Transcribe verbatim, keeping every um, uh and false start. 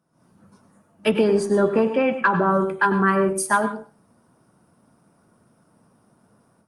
It is located about a mile south